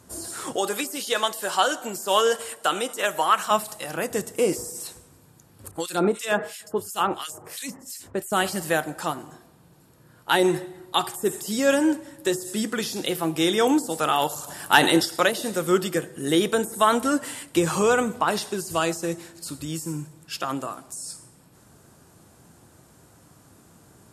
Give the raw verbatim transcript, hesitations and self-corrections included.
oder wie sich jemand verhalten soll, damit er wahrhaft errettet ist oder damit er sozusagen als Christ bezeichnet werden kann. Ein Akzeptieren des biblischen Evangeliums oder auch ein entsprechender würdiger Lebenswandel gehören beispielsweise zu diesen Standards.